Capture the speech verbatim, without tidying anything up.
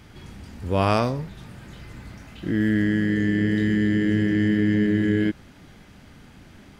vào